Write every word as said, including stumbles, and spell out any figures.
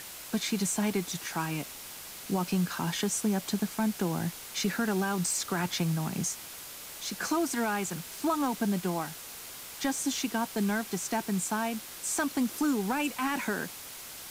but she decided to try it. Walking cautiously up to the front door, she heard a loud scratching noise. She closed her eyes and flung open the door. Just as she got the nerve to step inside, something flew right at her.